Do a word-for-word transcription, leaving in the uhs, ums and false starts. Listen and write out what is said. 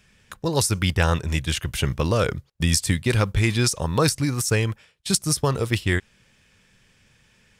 will also be down in the description below. These two GitHub pages are mostly the same, just this one over here